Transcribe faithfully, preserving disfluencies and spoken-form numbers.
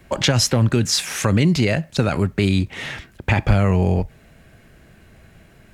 not just on goods from India, so that would be pepper or